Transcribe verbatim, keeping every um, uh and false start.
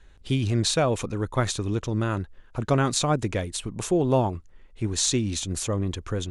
He himself, at the request of the little man, had gone outside the gates, but before long he was seized and thrown into prison.